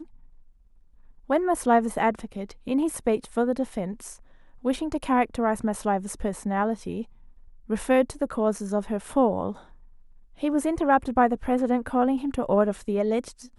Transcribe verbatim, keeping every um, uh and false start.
When Maslova's advocate, in his speech for the defence, wishing to characterize Maslova's personality, referred to the causes of her fall, he was interrupted by the president calling him to order for the alleged